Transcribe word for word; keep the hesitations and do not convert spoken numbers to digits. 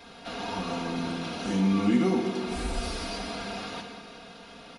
In we go.